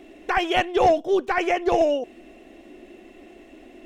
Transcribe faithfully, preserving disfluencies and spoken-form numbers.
ใจเย็นอยู่กูใจเย็นอยู่